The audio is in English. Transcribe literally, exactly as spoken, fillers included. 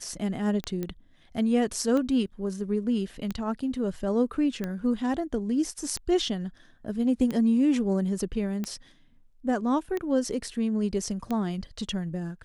acts and attitude, and yet so deep was the relief in talking to a fellow creature who hadn't the least suspicion of anything unusual in his appearance, that Lawford was extremely disinclined to turn back.